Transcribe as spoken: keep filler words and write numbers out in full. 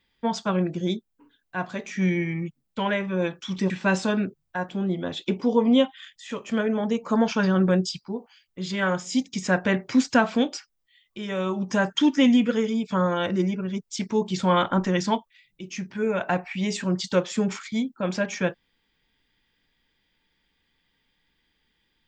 commences par une grille. Après, tu t'enlèves euh, tout et tu façonnes à ton image. Et pour revenir sur, tu m'avais demandé comment choisir une bonne typo. J'ai un site qui s'appelle Pousse ta fonte et euh, où tu as toutes les librairies, enfin les librairies de typo qui sont euh, intéressantes et tu peux euh, appuyer sur une petite option free. Comme ça, tu as